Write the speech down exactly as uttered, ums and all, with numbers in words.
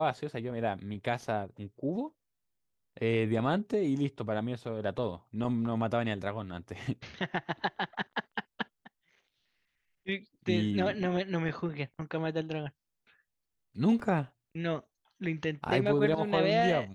gaseosa, yo era mi casa, un cubo, eh, diamante y listo, para mí eso era todo. No, no mataba ni al dragón antes. Y te- No, Y no me, no me juzgues, nunca maté al dragón. nunca. No, lo intenté, Ahí me acuerdo podríamos una jugar un día. vez,